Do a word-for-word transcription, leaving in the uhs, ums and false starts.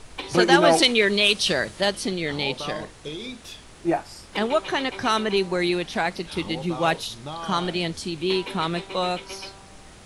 So but, that was know, in your nature. That's in your nature. About eight. Yes. And what kind of comedy were you attracted to? Did you watch comedy on T V, comic books?